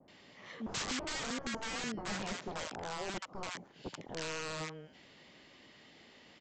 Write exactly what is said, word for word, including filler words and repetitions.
Now I'm born, I have like uh, what do you call um